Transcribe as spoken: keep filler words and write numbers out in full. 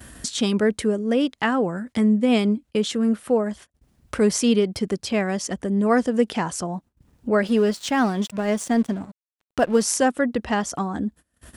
chamber to a late hour, and then, issuing forth, proceeded to the terrace at the north of the castle, where he was challenged by a sentinel, but was suffered to pass on,